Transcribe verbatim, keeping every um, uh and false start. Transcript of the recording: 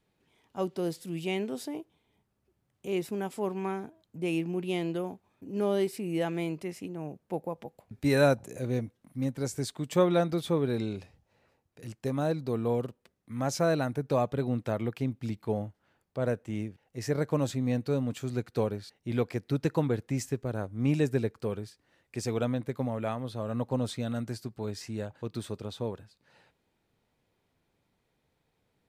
Autodestruyéndose es una forma de ir muriendo, no decididamente, sino poco a poco. Piedad, a ver, mientras te escucho hablando sobre el, el tema del dolor, más adelante te voy a preguntar lo que implicó para ti ese reconocimiento de muchos lectores y lo que tú te convertiste para miles de lectores que seguramente, como hablábamos ahora, no conocían antes tu poesía o tus otras obras.